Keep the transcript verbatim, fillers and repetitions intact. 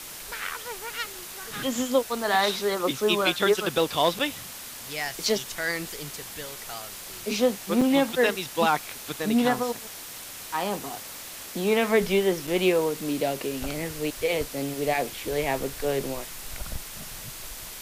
This is the one that I actually have a clue. He, he, he turns into Bill Cosby? Yes, it's just, he turns into Bill Cosby. It's just, but, you but, never... But then he's black, but then he you never, I am black. You never do this video with me ducking, and if we did, then we'd actually have a good one.